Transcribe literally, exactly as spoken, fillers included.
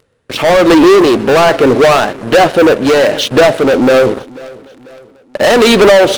There's hardly any black and white, definite yes, definite no. And even on